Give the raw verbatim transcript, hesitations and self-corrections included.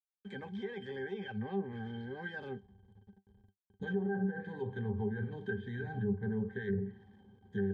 que no quiere que le digan, ¿no? Voy a... No, yo respeto lo que los gobiernos decidan, yo creo que